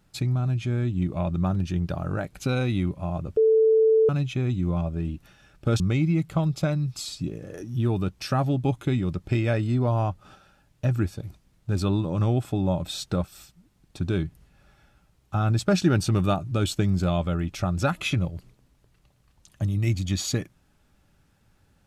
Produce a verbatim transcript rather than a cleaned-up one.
manager, you are the managing director, you are the manager, you are the person media content, you're the travel booker, you're the P A, you are everything. There's a, an awful lot of stuff to do. And especially when some of that those things are very transactional and you need to just sit